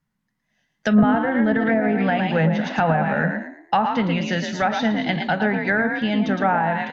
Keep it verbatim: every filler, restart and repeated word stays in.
The modern literary language, however, often uses Russian and other European-derived